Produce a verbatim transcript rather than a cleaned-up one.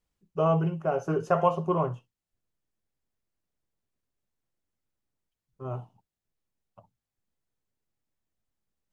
Dá uma brincada. Você, você aposta por onde? Ah,